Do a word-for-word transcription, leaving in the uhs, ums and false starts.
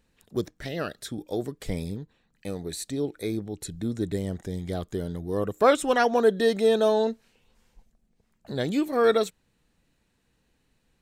with parents who overcame and were still able to do the damn thing out there in the world. The first one I want to dig in on, now you've heard us